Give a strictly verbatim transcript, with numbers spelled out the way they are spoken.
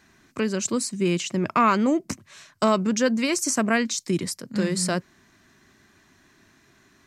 произошло с вечными? А, ну, бюджет двести, собрали четыреста. Mm-hmm. То есть